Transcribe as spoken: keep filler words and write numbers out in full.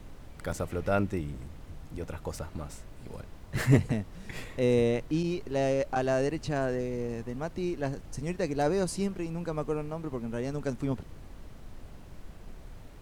casa flotante y, y otras cosas más igual. eh, y la, a la derecha de, del Mati, la señorita que la veo siempre y nunca me acuerdo el nombre porque en realidad nunca fuimos